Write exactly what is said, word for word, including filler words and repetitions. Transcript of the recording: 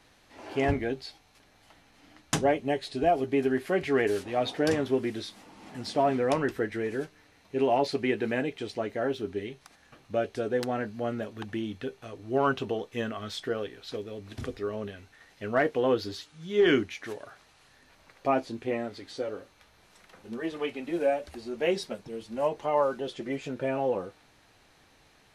canned goods. Right next to that would be the refrigerator. The Australians will be just installing their own refrigerator. It'll also be a Dometic, just like ours would be, but uh, they wanted one that would be uh, warrantable in Australia, so they'll put their own in. And right below is this huge drawer, pots and pans, et cetera. And the reason we can do that is the basement. There's no power distribution panel or